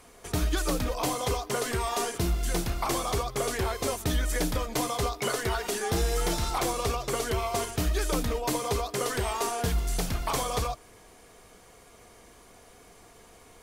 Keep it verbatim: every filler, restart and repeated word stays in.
You don't know I'm on a Blackberry high. I'm on a Blackberry high. Enough deals get done on a Blackberry high. Yeah, I'm on a Blackberry high. You don't know I'm on a Blackberry high. I'm on a Black.